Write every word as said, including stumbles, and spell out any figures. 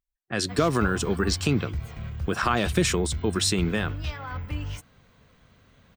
as governors over his kingdom, with high officials overseeing them.